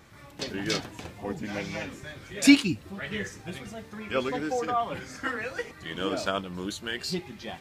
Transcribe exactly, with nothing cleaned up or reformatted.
There you go. fourteen ninety-nine. Tiki. Right here. This was like three. Yeah, look like at this. four dollars. Really? Do you know yeah. the sound a moose makes? Hit the jack.